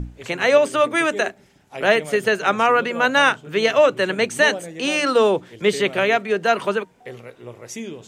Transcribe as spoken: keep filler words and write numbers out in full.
Can I also agree with that? Right? So it says Amar Rabbi Mana v'yaot, and it makes sense. Ilu mishekarya biyodar chozer.